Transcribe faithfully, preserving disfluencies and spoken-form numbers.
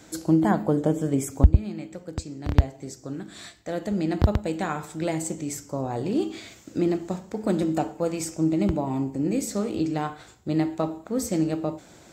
తీసుకుంటే ఆ కొలతతో తీసుకోండి. నేనైతే ఒక చిన్న గ్లాస్ తీసుకున్నా. తర్వాత మినపప్పు అయితే హాఫ్ గ్లాస్ తీసుకోవాలి. మినపప్పు కొంచెం తక్కువ తీసుకుంటేనే బాగుంటుంది. సో ఇలా మినపప్పు, శనగపప్పు